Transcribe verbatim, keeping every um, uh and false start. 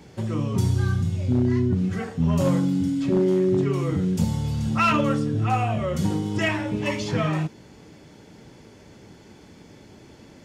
Grip hard to endure hours and hours of damnation.